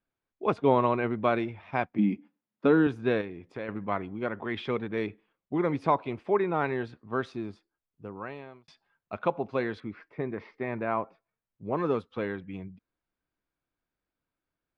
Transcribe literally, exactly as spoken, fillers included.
What's going on, everybody? Happy Thursday to everybody. We got a great show today. We're going to be talking 49ers versus the Rams. A couple players who tend to stand out. One of those players being